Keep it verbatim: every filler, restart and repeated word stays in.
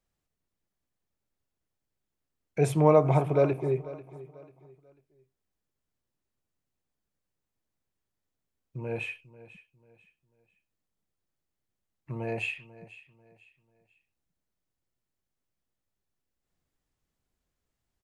اسم ولد بحرف الألف إيه؟ ماشي. ماشي.